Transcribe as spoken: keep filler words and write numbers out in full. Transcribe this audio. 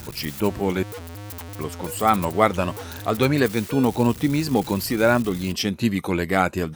Oggi, dopo le lo scorso anno, guardano al duemilaventuno con ottimismo, considerando gli incentivi collegati al